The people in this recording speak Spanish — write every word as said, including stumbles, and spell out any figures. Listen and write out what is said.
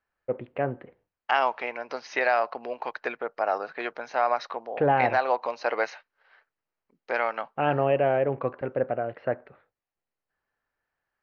pero picante. Ah, ok, no, entonces sí era como un cóctel preparado. Es que yo pensaba más como en Claro. algo con cerveza, pero no. Ah, no, era, era un cóctel preparado, exacto.